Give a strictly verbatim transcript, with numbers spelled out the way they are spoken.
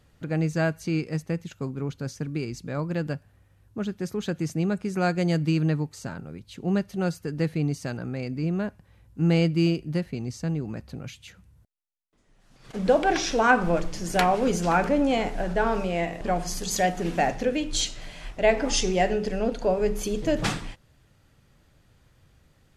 organizaciji Estetičkog društva Srbije iz Beograda, možete slušati snimak izlaganja Divne Vuksanović, Umetnost definisana medijima, mediji definisani umetnošću. Dobar šlagvort za ovo izlaganje dao mi je profesor Sreten Petrović, rekavši u jednom trenutku, ovo je citat: